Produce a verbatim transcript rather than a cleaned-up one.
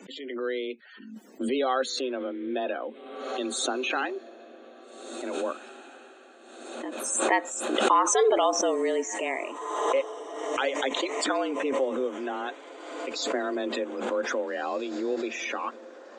sixty degree V R scene of a meadow in sunshine, and it worked. That's that's awesome, but also really scary. It, I, I keep telling people who have not experimented with virtual reality, you will be shocked